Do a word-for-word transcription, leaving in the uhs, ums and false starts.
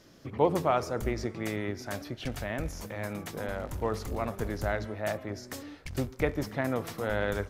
Both of us are basically science fiction fans, and uh, of course one of the desires we have is to get this kind of uh,